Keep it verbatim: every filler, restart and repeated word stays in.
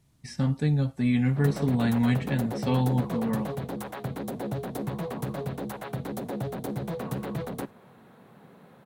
Something of the universal language and the soul of the world.